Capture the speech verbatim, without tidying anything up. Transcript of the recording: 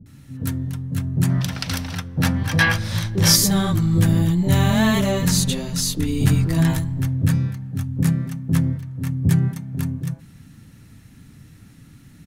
The summer night has just begun.